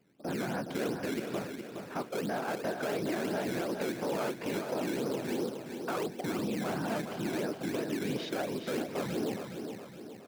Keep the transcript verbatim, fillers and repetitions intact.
Wanawake utaifa, hakuna atakayenyang'anya utaifa wake kwa nguvu au kunyima haki ya kubadilisha utaifa huo.